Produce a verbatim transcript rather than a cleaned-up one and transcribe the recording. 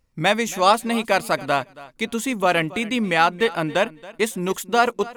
ਮੈਂ ਵਿਸ਼ਵਾਸ ਨਹੀਂ ਕਰ ਸਕਦਾ ਕਿ ਤੁਸੀਂ ਵਾਰੰਟੀ ਦੀ ਮਿਆਦ ਦੇ ਅੰਦਰ ਇਸ ਨੁਕਸਦਾਰ ਉਤ